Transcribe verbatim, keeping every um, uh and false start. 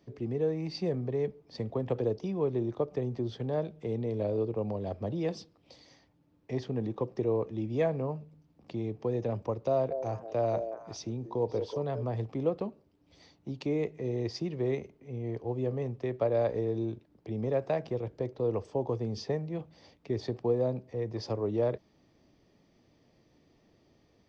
El primero de diciembre se encuentra operativo el helicóptero institucional en el aeródromo Las Marías. Es un helicóptero liviano que puede transportar hasta cinco personas más el piloto y que eh, sirve eh, obviamente para el primer ataque respecto de los focos de incendios que se puedan eh, desarrollar